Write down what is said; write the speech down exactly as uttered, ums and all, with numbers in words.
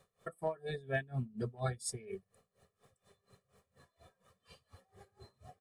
"Not for his venom," the boy said.